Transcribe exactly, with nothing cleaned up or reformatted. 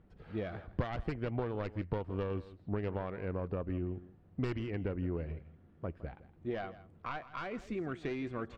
Yeah, but I think that more than likely both of those, Ring of Honor, M L W, maybe N W A, like that. Yeah, I, I see Mercedes Martinez